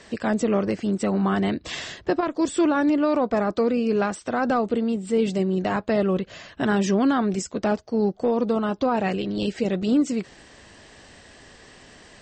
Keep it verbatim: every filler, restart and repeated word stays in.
traficanților de ființe umane. Pe parcursul anilor, operatorii la stradă au primit zeci de mii de apeluri. În ajun am discutat cu coordonatoarea liniei Fierbinți,